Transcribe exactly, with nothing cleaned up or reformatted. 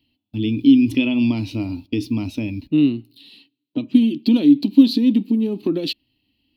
Paling in sekarang mask lah, face mask kan. Hmm. Tapi itulah, itu pun sebenarnya dia punya production